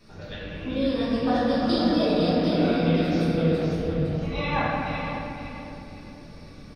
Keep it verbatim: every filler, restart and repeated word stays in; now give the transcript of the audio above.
Ini lagi pas meeting dia dia